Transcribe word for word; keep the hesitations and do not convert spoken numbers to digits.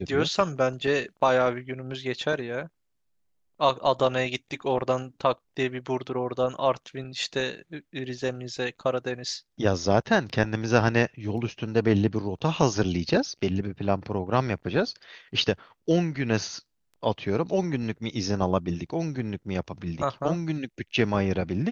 gibi. diyorsan bence bayağı bir günümüz geçer ya. A- Adana'ya gittik, oradan tak diye bir Burdur, oradan Artvin, işte Rize, Mize, Karadeniz. Ya zaten kendimize hani yol üstünde belli bir rota hazırlayacağız. Belli bir plan program yapacağız. İşte on güne s- atıyorum. on günlük mü izin alabildik? on günlük mü yapabildik? Aha. on günlük bütçemi ayırabildik?